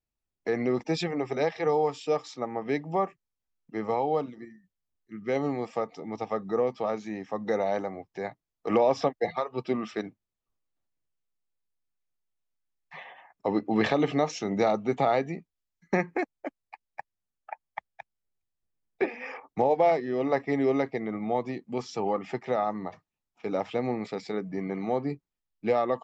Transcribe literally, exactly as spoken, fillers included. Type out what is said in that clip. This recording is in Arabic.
انه يكتشف انه في الاخر هو الشخص لما بيكبر بيبقى هو اللي بي... اللي بيعمل مفت- متفجرات وعايز يفجر عالم وبتاع، اللي هو اصلا بيحاربه طول الفيلم. وبي- وبيخلف نفسه، دي عدتها عادي. ما هو بقى يقول لك ايه، يقول لك ان الماضي، بص هو الفكره عامه في الافلام والمسلسلات دي ان الماضي ليه علاقه